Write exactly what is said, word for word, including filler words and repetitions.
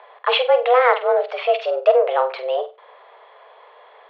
I should be glad one of the fifteen didn't belong to me.